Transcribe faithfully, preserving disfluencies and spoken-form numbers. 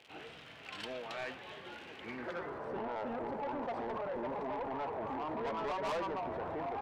não hay una constante